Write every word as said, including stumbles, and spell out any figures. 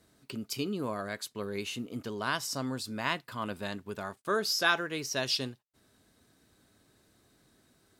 We continue our exploration into last summer's MadCon event with our first Saturday session,